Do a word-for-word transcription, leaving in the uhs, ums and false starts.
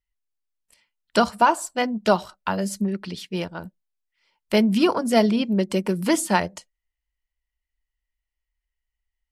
Doch was, wenn doch alles möglich wäre? Wenn wir unser Leben mit der Gewissheit